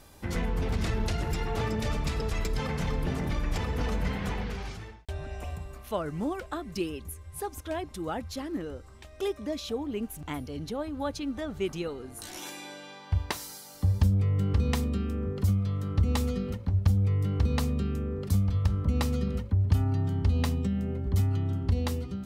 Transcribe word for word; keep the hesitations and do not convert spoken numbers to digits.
For more updates, subscribe to our channel, click the show links and enjoy watching the videos.